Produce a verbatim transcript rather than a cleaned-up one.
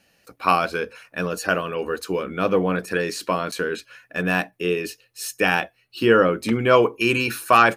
deposit. And let's head on over to another one of today's sponsors, and that is Stat Hero. Do you know eighty-five